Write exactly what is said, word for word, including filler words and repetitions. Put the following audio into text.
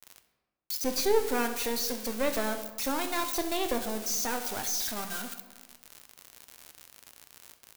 The two branches of the river join at the neighborhood's southwest corner.